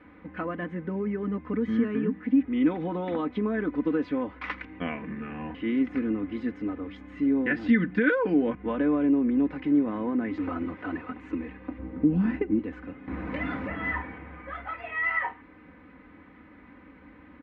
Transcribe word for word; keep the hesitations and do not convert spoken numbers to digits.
変わらず同様の殺し合いを繰り身の程をわきまえることでしょう。ヒーズルの技術など必要ない。Yes, you do. 我々の身の丈には合わない万の種は詰める。What? いいですか？